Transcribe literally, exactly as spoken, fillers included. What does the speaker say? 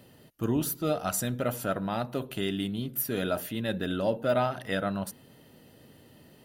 Proust ha sempre affermato che l'inizio e la fine dell'opera erano